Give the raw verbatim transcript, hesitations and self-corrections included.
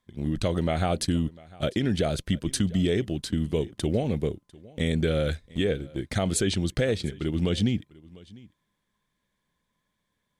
We were talking about how to uh, energize people to be able to vote, to want to vote. And, uh, yeah, the, the conversation was passionate, but it was much needed.